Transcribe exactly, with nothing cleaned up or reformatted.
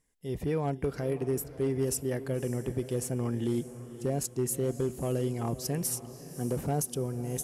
If you want to hide this previously occurred notification only, just disable following options, and the first one is